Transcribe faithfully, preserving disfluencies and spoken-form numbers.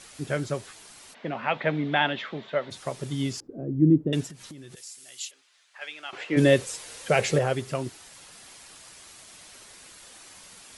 in terms of, you know, how can we manage full service properties, uh, unit density in a destination, having enough units to actually have its own